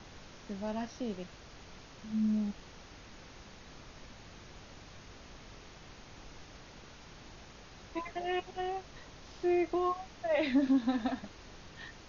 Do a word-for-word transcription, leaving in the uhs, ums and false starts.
素晴らしいです。うん。えー、すごい。